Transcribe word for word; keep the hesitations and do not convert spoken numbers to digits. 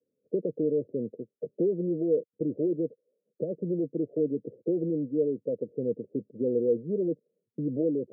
Что такое рестлинг? Кто в него приходит? Как в него приходит? Что в нем делать? Как вообще на это все дело реагировать? И более